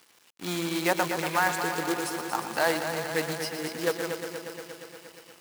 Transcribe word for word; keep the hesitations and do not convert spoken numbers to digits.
И я там понимаю, что это выросло там, да, из моих родителей. Я прям